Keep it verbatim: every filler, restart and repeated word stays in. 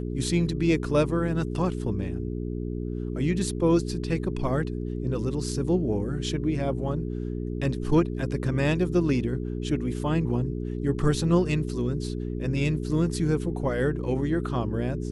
You seem to be a clever and a thoughtful man. Are you disposed to take a part in a little civil war, should we have one, and put at the command of the leader, should we find one, your personal influence and the influence you have acquired over your comrades?